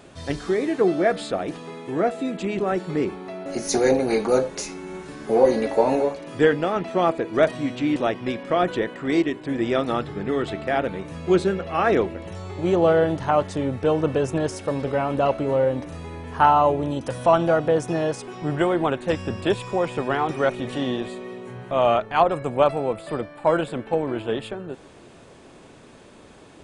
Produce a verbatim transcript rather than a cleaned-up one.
and created a website, Refugee Like Me. It's when we got war in Congo. Their non-profit Refugee Like Me project, created through the Young Entrepreneurs Academy, was an eye-opener. We learned how to build a business from the ground up. We learned how we need to fund our business. We really want to take the discourse around refugees uh, out of the level of sort of partisan polarization.